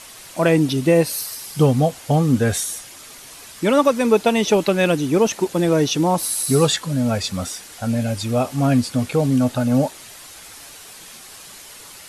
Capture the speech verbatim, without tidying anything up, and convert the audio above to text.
オレンジです。どうも、ポンです。世の中全部種賞種ラジよろしくお願いします。よろしくお願いします。種ラジは毎日の興味の種を